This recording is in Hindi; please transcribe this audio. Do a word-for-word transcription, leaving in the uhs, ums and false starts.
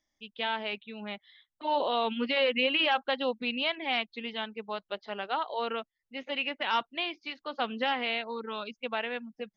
कि क्या है क्यों है। तो अ, मुझे रियली आपका जो ओपिनियन है एक्चुअली जान के बहुत अच्छा लगा, और जिस तरीके से आपने इस चीज को समझा है और इसके बारे में मुझसे